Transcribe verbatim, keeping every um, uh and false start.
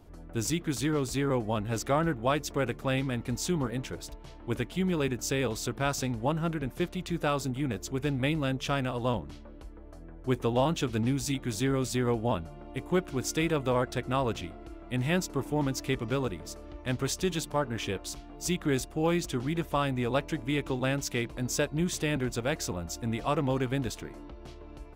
The Zeekr zero zero one has garnered widespread acclaim and consumer interest, with accumulated sales surpassing one hundred fifty-two thousand units within mainland China alone. With the launch of the new Zeekr zero zero one, equipped with state-of-the-art technology, enhanced performance capabilities, and prestigious partnerships, Zeekr is poised to redefine the electric vehicle landscape and set new standards of excellence in the automotive industry.